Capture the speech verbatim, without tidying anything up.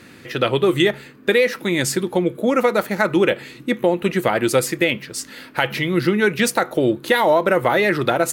da rodovia, trecho conhecido como Curva da Ferradura e ponto de vários acidentes. Ratinho Júnior destacou que a obra vai ajudar a